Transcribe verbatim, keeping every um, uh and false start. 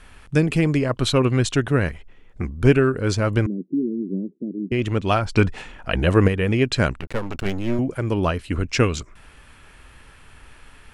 Then came the episode of Mister Gray. Bitter as have been my feelings whilst that engagement lasted, I never made any attempt to come between you and the life you had chosen.